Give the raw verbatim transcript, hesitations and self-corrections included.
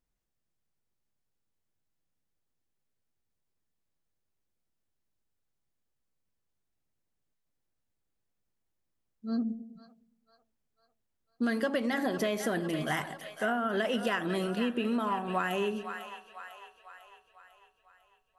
อืม มันก็เป็นน่าสนใจส่วนหนึ่งแหละก็แล้วอีกอย่างหนึ่งที่ปิ๊งมองไว้